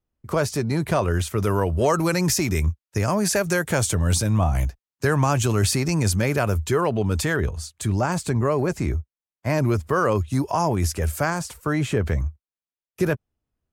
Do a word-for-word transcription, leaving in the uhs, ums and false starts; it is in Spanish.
Requested new colors for their award-winning seating, they always have their customers in mind. Their modular seating is made out of durable materials to last and grow with you. And with Burrow, you always get fast, free shipping. Get a